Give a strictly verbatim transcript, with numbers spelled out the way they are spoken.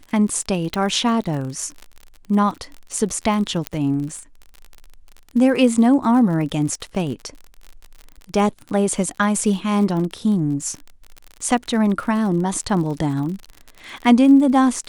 and state are shadows, not substantial things. There is no armor against fate. Death lays his icy hand on kings. Scepter and crown must tumble down, and in the dust